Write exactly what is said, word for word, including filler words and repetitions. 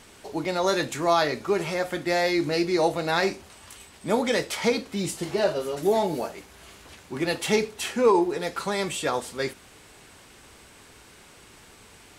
We're going to let it dry a good half a day, maybe overnight. And then we're going to tape these together the long way. We're going to tape two in a clamshell so they